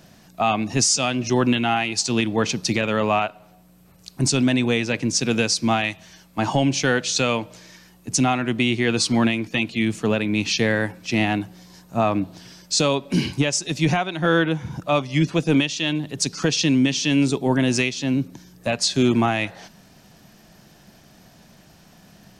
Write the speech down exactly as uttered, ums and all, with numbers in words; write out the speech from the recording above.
Um, his son, Jordan, and I used to lead worship together a lot. And so in many ways, I consider this my, my home church. So it's an honor to be here this morning. Thank you for letting me share, Jan. Um, so yes, if you haven't heard of Youth with a Mission, it's a Christian missions organization. That's who my